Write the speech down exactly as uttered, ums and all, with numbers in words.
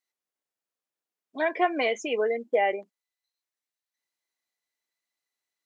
Anche a me, sì, volentieri.